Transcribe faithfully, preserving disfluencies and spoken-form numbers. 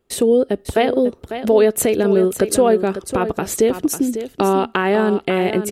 episode af brevet, hvor jeg taler med retoriker Barbara Steffensen og ejeren af